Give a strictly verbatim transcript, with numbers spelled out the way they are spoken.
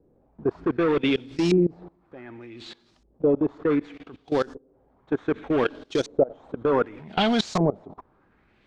the stability of these families, though the states purport to support just such stability. I was somewhat surprised